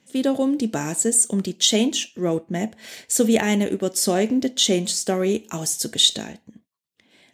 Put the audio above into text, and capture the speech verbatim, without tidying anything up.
wiederum die Basis, um die Change Roadmap sowie eine überzeugende Change Story auszugestalten.